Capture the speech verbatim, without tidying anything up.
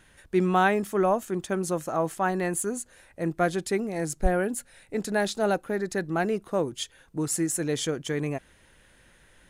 be mindful of in terms of our finances and budgeting as parents. International accredited money coach Busi Selesho joining us.